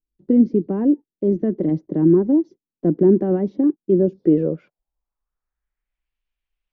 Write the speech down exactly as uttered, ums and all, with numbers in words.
principal és de tres tramades, de planta baixa i dos pisos.